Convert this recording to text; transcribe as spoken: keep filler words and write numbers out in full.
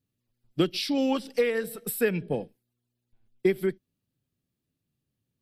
The truth is simple. If we